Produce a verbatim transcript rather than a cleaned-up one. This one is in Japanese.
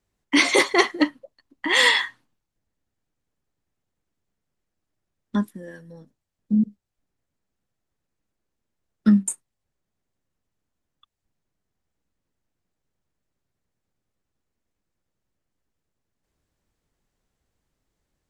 まずもう、うん、うん、